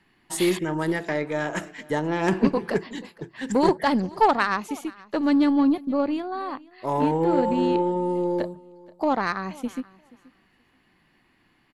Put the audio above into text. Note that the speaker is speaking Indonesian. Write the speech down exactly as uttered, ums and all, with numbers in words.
Rasis namanya kayak gak jangan. Bukan, bukan, kok rasis sih? Temannya monyet gorila. Itu di te- Oh. kok rasis sih?